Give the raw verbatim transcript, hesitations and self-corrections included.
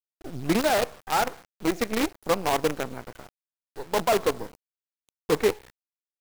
Lingayath are basically from northern Karnataka, bulk of them. Okay.